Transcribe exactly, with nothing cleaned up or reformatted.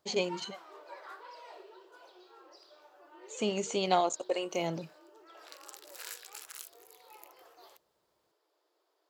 Gente. Sim, sim, não, eu super entendo.